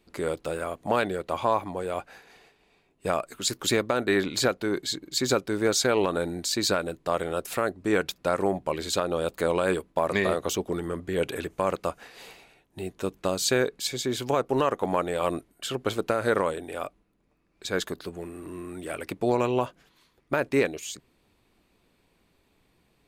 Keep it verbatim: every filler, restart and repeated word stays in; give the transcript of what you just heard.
ja mainioita hahmoja. Ja sitten kun siihen bändiin sisältyy, sisältyy vielä sellainen sisäinen tarina, että Frank Beard, tämä rumpa, oli siis ainoa jätkä, jolla ei ole parta, niin. jonka sukunimi on Beard eli parta, niin tota, se, se siis vaipui narkomaniaan, se rupesi vetämään heroinia seitsemänkymmentäluvun jälkipuolella. Mä en tiennyt sitä.